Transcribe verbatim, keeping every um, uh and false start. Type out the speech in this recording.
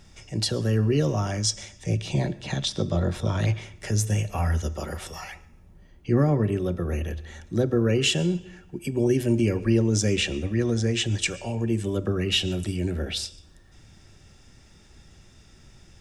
until they realize they can't catch the butterfly because they are the butterfly. You're already liberated. Liberation will even be a realization, the realization that you're already the liberation of the universe.